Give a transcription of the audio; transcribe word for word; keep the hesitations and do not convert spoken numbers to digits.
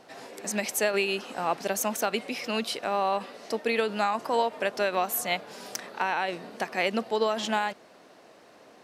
sme chceli, alebo teraz som chcela vypichnúť tú prírodu naokolo, preto je vlastne aj taká jednopodlažná.